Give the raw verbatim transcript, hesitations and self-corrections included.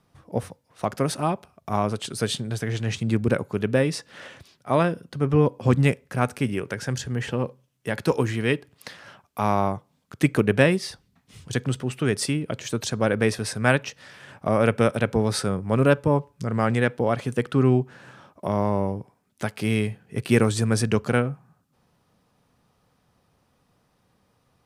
of Factors App a zač, začne, takže dnešní díl bude o Codebase, ale to by bylo hodně krátký díl, tak jsem přemýšlel, jak to oživit a ty Codebase řeknu spoustu věcí, ať už to třeba Rebase vs Merge, repo, repo vs monorepo, normální repo, architekturu, o, taky jaký je rozdíl mezi Docker